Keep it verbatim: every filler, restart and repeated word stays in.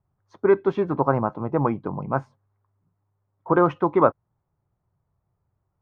スプレッドシートとかにまとめてもいいと思います。これをしておけば、